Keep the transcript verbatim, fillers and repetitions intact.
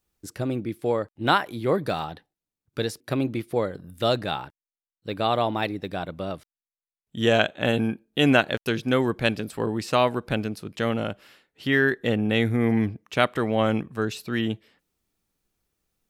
is coming before not your God, but it's coming before the God, the God Almighty, the God above. Yeah, and in that, if there's no repentance, where we saw repentance with Jonah, here in Nahum chapter one, verse three,